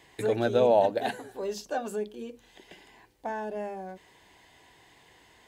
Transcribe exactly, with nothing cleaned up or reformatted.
Como a da Olga. Pois estamos aqui para